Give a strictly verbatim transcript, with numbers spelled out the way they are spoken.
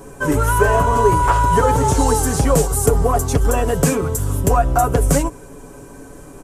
Big family, yo, the choice is yours, so what you plan to do? What other thing?